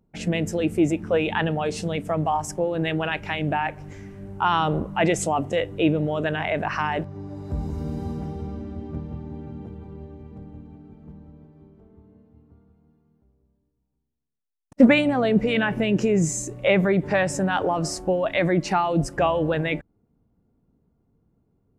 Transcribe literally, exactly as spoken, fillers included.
Mentally, physically and emotionally from basketball, and then when I came back, um, I just loved it even more than I ever had. To be an Olympian, I think, is every person that loves sport, every child's goal when they're